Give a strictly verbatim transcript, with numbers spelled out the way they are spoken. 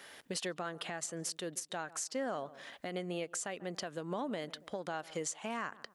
Mister von Kassen stood stock still, and in the excitement of the moment pulled off his hat.